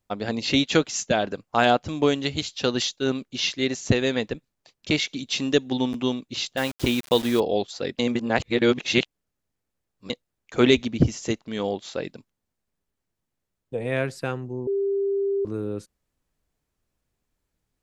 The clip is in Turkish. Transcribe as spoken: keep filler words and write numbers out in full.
Abi hani şeyi çok isterdim. Hayatım boyunca hiç çalıştığım işleri sevemedim. Keşke içinde bulunduğum işten keyif alıyor olsaydım. Benim bir geliyor bir şey köle gibi hissetmiyor olsaydım. Eğer sen bu